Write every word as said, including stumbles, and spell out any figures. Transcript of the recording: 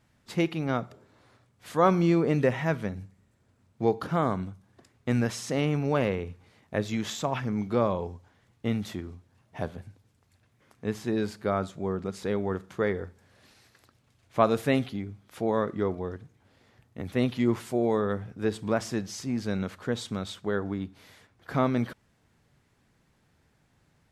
taking up from you into heaven will come in the same way as you saw him go into heaven. This is God's word. Let's say a word of prayer. Father, thank you for your word. And thank you for this blessed season of Christmas where we come and